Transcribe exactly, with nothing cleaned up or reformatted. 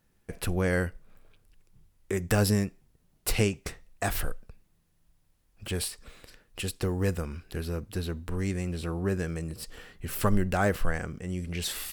to where it doesn't take effort. Just just the rhythm. There's a there's a breathing, there's a rhythm, and it's from your diaphragm, and you can just